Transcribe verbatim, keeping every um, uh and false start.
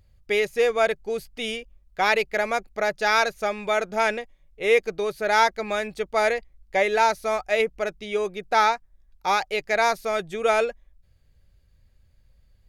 पेशेवर कुश्ती कार्यक्रमक प्रचार संवर्धन एक दोसराक मञ्चपर कयलासँ एहि प्रतियोगिता आ एकरा सँ जुड़ल